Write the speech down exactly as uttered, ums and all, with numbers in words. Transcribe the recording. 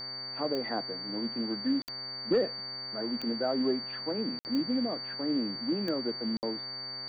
how they happen. You know, we can reduce risk, right? We can evaluate training. I mean, think about training. We know that the most